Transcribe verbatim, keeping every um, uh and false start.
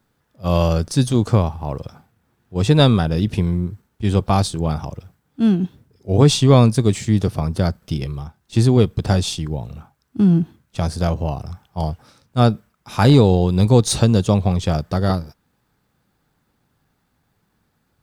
呃，自住客好了，我现在买了一坪，比如说八十万好了，嗯，我会希望这个区域的房价跌吗？其实我也不太希望了，嗯，讲实在话了，哦，那还有能够撑的状况下，大概